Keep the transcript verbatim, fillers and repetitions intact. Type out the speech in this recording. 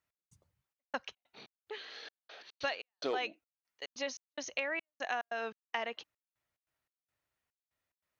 Okay. But so, like just just areas of etiquette